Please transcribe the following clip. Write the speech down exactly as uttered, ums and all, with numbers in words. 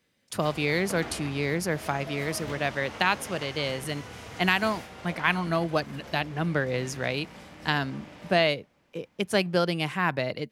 twelve years or two years or five years or whatever. That's what it is. And, and I don't like, I don't know what n- that number is. Right. Um, but it, it's like building a habit. It,